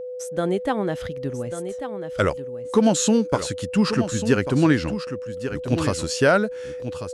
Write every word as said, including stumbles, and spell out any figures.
d'un État en Afrique de l'Ouest. Alors, commençons par Alors, ce qui touche le plus directement les gens. Le contrat social